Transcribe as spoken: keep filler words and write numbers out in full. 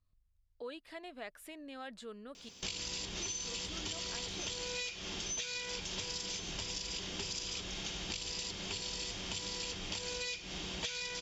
ওইখানে ভ্যাকসিন নেওয়ার জন্য কি প্রচুর লোক আসে?